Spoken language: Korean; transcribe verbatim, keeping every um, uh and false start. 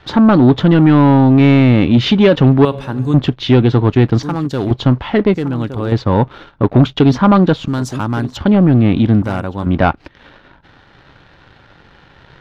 삼만 오천여 명의 이 시리아 정부와 반군 측 지역에서 거주했던 사망자 오천팔백여 명을 더해서 공식적인 사망자 수만 사만 천여 명에 이른다라고 합니다.